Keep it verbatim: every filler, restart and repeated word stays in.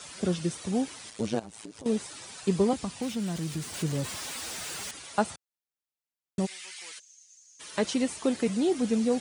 к Рождеству уже осыпалась и была похожа на рыбий скелет. А, а через сколько дней будем елку